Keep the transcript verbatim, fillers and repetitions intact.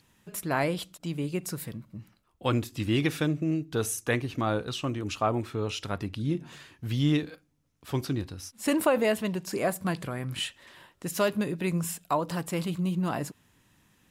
leicht, die Wege zu finden. Und die Wege finden, das, denke ich mal, ist schon die Umschreibung für Strategie. Wie funktioniert das? Sinnvoll wäre es, wenn du zuerst mal träumst. Das sollte man übrigens auch tatsächlich nicht nur als